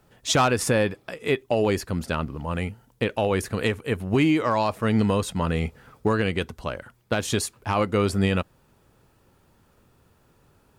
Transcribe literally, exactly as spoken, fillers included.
Shad has said it always comes down to the money. It always comes. If if we are offering the most money, we're going to get the player. That's just how it goes in the N F L.